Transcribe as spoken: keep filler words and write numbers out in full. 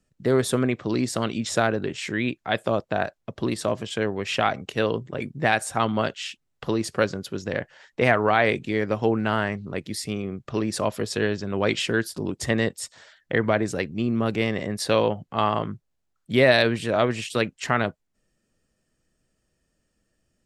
there were so many police on each side of the street. I thought that a police officer was shot and killed. Like, that's how much police presence was there. They had riot gear, the whole nine. Like, you seen police officers in the white shirts, the lieutenants, everybody's like mean mugging. And so, um, yeah, it was just, I was just like trying to